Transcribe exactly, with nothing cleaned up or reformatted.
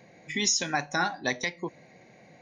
Puis ce matin, la cacophonie.